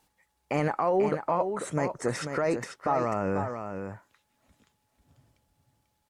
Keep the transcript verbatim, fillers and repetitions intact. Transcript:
An old An ox makes a straight, straight furrow. furrow.